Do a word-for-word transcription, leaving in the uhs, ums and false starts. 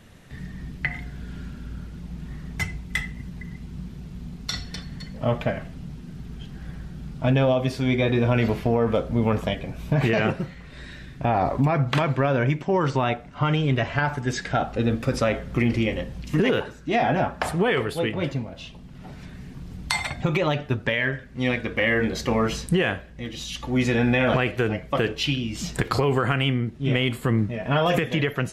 Okay. I know obviously we gotta do the honey before, but we weren't thinking. Yeah. uh, my my brother, he pours like honey into half of this cup and then puts like green tea in it. Ridiculous. Yeah, I know. It's way over sweet. Way, way too much. He'll get like the bear, you know, like the bear in the stores. Yeah. He'll just squeeze it in there like, like the like the cheese. The clover honey yeah. made from yeah. and I like fifty different